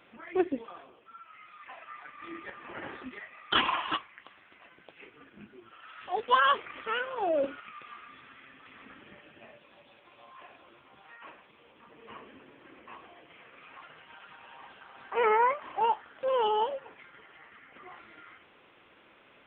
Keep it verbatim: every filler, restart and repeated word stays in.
Oh, wow. Ow.